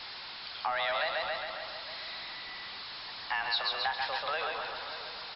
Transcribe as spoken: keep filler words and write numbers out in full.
Are you in? And some natural blue.